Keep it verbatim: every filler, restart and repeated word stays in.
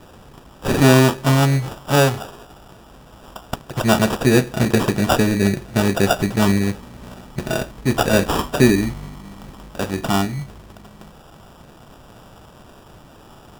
So, um, uh, there's not much to it. I guess I can say that I just begun uh, this at two at the time.